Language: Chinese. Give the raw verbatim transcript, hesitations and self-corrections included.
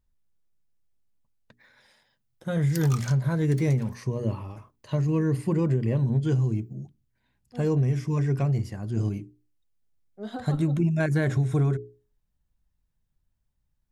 但是你看他这个电影说的哈，他说是《复仇者联盟》最后一部，他又嗯，没说是钢铁侠最后一部，他就不应该再出复仇者。